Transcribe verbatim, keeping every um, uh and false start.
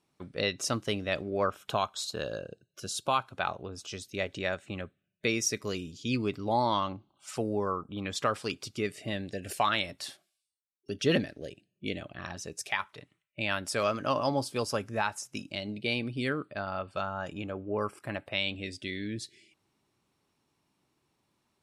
It's something that Worf talks to, to Spock about, was just the idea of, you know, basically he would long for, you know, Starfleet to give him the Defiant legitimately, you know, as its captain. And so I mean, it almost feels like that's the end game here of, uh, you know, Worf kind of paying his dues.